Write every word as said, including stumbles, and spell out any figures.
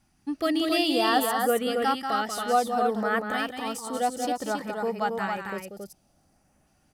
कम्पनीले ह्यास गरिएका पासवर्डहरू मात्रै असुरक्षित रहेको बताएको छ।